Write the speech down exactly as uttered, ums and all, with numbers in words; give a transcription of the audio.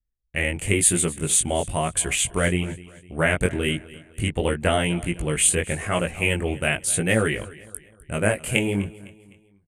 and cases of the smallpox are spreading rapidly. People are dying, people are sick, and how to handle that scenario. Now, that came